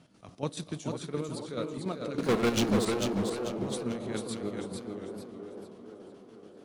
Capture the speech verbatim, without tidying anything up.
A podsjetit ću da Hrvatska ima takav režim u Bosni i Hercegovini.